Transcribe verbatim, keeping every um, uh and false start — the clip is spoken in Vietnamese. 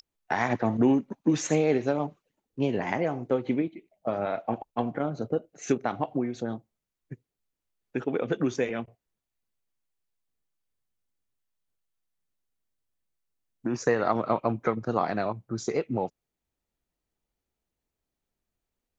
À còn đua đua xe thì sao không? Nghe lạ đấy không? Tôi chỉ biết ờ, ông ông có sở thích sưu tầm Hot Wheels phải không? Tôi không biết ông thích đua xe không? Đua xe là ông ông ông trong thể loại nào không? Đua xe ép một.